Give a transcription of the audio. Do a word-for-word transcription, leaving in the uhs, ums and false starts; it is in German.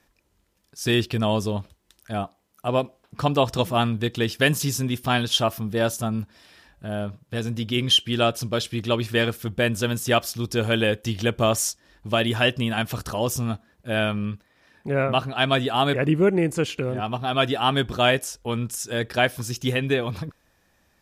Sehe ich genauso, ja. Aber kommt auch drauf an, wirklich, wenn sie es in die Finals schaffen, wer es dann, äh, wer sind die Gegenspieler? Zum Beispiel, glaube ich, wäre für Ben Simmons die absolute Hölle die Clippers, weil die halten ihn einfach draußen, ähm, ja. machen einmal die Arme... Ja, die würden ihn zerstören. Ja, machen einmal die Arme breit und äh, greifen sich die Hände und